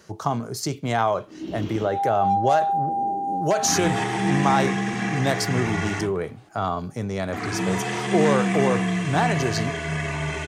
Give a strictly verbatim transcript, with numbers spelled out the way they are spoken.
will come seek me out and be like, um, what what should my next movie be doing um, in the N F T space? Or, or managers